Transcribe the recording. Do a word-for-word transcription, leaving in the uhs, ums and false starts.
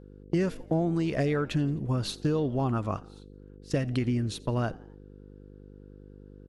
"If only Ayrton was still one of us," said Gideon Spilett.